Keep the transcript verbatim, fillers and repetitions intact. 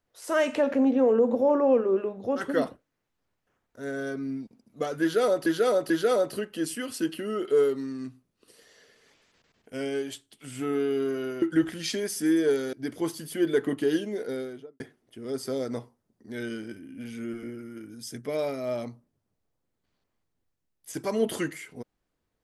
cent et quelques millions, le gros lot, le, le gros truc. D'accord. Euh, bah déjà, hein, déjà, hein, déjà, un truc qui est sûr, c'est que euh, euh, je, je- le cliché, c'est euh, des prostituées et de la cocaïne. Euh, jamais. Tu vois, ça, non. Euh, je, c'est pas, c'est pas mon truc.